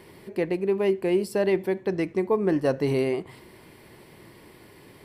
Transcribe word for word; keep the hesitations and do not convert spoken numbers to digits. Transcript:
Category wise कई सारे effect देखने को मिल जाते हैं।